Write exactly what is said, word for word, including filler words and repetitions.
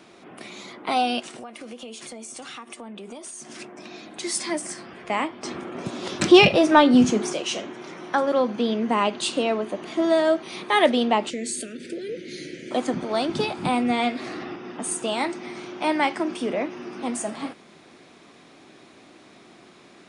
I went to a vacation, so I still have to undo this. Just has that. Here is my YouTube station. A little beanbag chair with a pillow. Not a beanbag chair, a soft one. With a blanket and then a stand. And my computer and some headphones.